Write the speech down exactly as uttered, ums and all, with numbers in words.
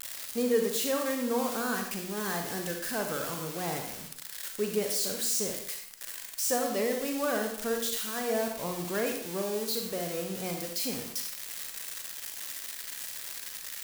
Neither the children nor I can ride under cover on a wagon. We get so sick. So there we were, perched high up on great rolls of bedding and a tent.